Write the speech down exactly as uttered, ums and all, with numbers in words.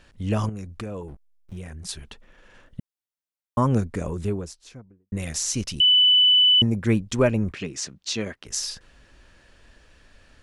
"Long ago," he answered. "Long ago there was trouble in their city, in the great dwelling place of Cherkis.